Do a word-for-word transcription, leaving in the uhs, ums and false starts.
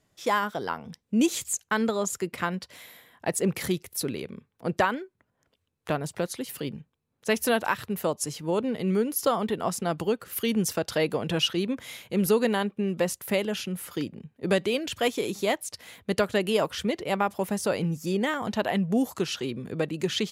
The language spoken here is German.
jahrelang nichts anderes gekannt, als im Krieg zu leben. Und dann, dann ist plötzlich Frieden. sechzehnhundertachtundvierzig wurden in Münster und in Osnabrück Friedensverträge unterschrieben, im sogenannten Westfälischen Frieden. Über den spreche ich jetzt mit Doktor Georg Schmidt. Er war Professor in Jena und hat ein Buch geschrieben über die Geschichte